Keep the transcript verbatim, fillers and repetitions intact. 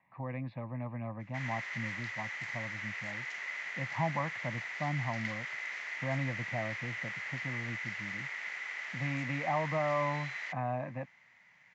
recordings over and over and over again, watch the movies, watch the television shows. It's homework, but it's fun homework for any of the characters, but particularly for Judy. The, the elbow uh, that